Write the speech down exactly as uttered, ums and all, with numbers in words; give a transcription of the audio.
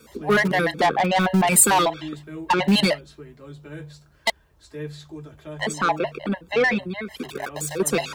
ordinary that I am myself. I mean it. That's what he does best. Steph scored a cracking goal. It's happening in a very near future episode.